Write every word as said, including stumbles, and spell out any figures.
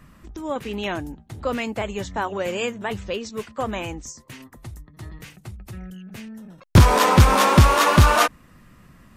Tu opinión. Comentarios powered by Facebook Comments.